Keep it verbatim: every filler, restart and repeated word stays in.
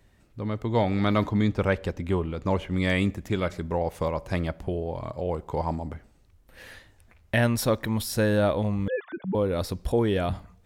De är på gång, men de kommer inte räcka till guldet. Norrköping är inte tillräckligt bra för att hänga på A I K och Hammarby. En sak jag måste säga om alltså Poja.